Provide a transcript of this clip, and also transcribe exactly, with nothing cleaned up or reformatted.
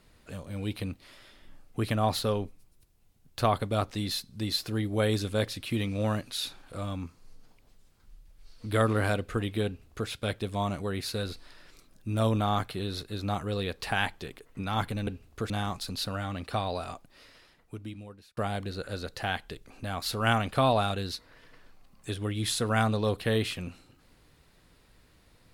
and we can we can also talk about these these three ways of executing warrants. Um, Girdler had a pretty good perspective on it, where he says no knock is is not really a tactic. Knocking in a person outs and surrounding call out would be more described as a, as a tactic. Now, surrounding call out is is where you surround the location